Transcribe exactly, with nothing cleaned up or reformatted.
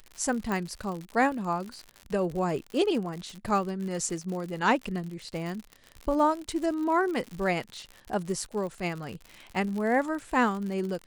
sometimes called groundhogs, though why anyone should call them this is more than I can understand, belong to the marmot branch of the squirrel family, and wherever found they look